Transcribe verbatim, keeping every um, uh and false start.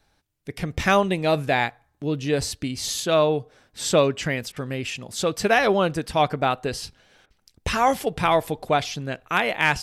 the compounding of that will just be so, so transformational. So today I wanted to talk about this powerful, powerful question that I ask